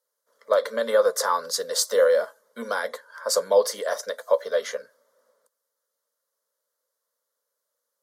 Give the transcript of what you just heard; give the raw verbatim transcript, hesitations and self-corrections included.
Like many other towns in Styria, Umag has a multi-ethnic population.